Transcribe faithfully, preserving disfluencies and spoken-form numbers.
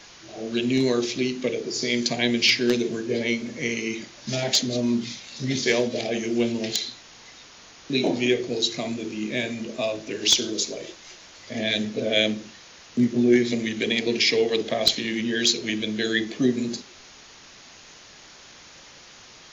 uh, renew our fleet, but at the same time ensure that we're getting a maximum resale value when those fleet vehicles come to the end of their service life. And um, we believe, and we've been able to show over the past few years, that we've been very prudent